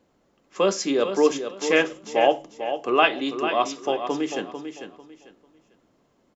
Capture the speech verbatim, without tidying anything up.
First, he approached Chef Bob politely to ask for permission.